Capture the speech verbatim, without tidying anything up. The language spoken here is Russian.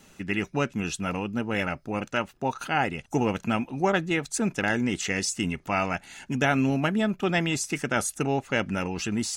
недалеко от международного аэропорта в Покхаре, курортном городе в центральной части Непала. К данному моменту на месте катастрофы обнаружены